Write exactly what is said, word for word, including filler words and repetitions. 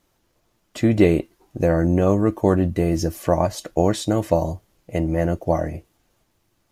To date, there are no recorded days of frost or snowfall in Manokwari.